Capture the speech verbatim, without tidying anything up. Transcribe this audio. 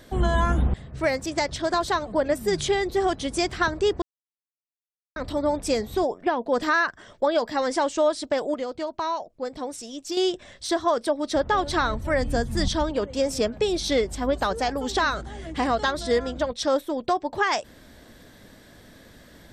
了啊！夫人竟在车道上滚了四圈，最后直接躺地不。 通通减速绕过他，网友开玩笑说是被物流丢包，滚筒洗衣机。事后救护车到场，夫人则自称有癫痫病史才会倒在路上，还好当时民众车速都不快。